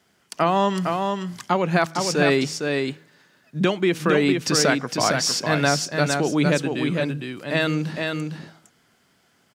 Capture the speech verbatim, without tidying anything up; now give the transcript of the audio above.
Um, um, I would have to, I would say, have to say, don't be afraid, don't be afraid to, sacrifice. to sacrifice, and that's that's, and that's what we that's had to what do. We had to do, and and. and